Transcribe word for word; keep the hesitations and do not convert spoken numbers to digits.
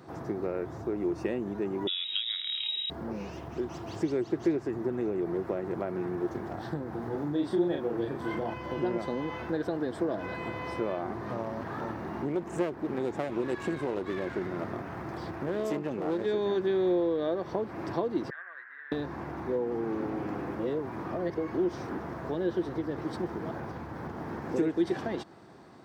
这个说有嫌疑的一个，嗯，这个跟这个事情跟那个有没有关系？外面那个警察，我们没修那边我也知道，我刚从那个上镇出来的，是吧？哦、嗯，你们在那个朝鲜国内听说了这件事情了吗？没有，金正男我就就来了好好几天了，已经有也有好像有五十，国内的事情现在不清楚了，就是回去看一下。